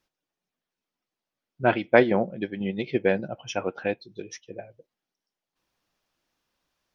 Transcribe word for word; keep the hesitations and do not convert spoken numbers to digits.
Marie Paillon est devenue une écrivaine après sa retraite de l'escalade.